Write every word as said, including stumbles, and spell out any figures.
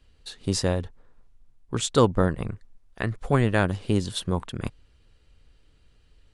he said, were still burning, and pointed out a haze of smoke to me.